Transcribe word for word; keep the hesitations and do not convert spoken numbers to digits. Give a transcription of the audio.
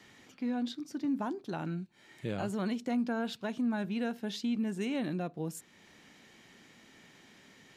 Die gehören schon zu den Wandlern. Ja. Also und ich denke, da sprechen mal wieder verschiedene Seelen in der Brust.